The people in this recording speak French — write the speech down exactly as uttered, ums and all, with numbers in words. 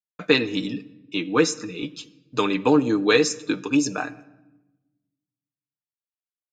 Chapel Hill et Westlake dans les banlieues ouest de Brisbane.